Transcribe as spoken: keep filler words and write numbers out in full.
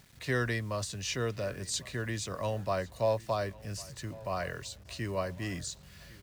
Security must ensure that its securities are owned by qualified institute buyers, Q I Bs.